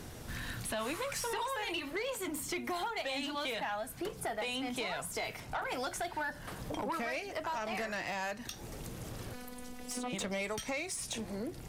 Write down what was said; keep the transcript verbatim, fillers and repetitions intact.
So we make so many reasons to go to Thank Angelo's you. Palace Pizza. That's Thank fantastic. You. All right, looks like we're, we're okay. Right about I'm there. gonna add some tomato paste. Mm-hmm.